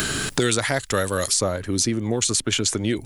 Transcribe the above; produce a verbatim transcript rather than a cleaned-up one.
There is a hack driver outside who is even more suspicious than you.